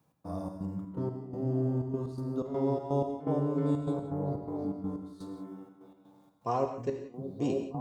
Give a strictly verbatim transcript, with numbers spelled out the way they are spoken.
Ang Tuus Dominus. Parte B.